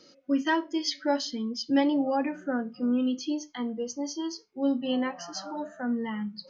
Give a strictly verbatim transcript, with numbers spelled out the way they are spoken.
Without these crossings, many waterfront communities and businesses will be inaccessible from land.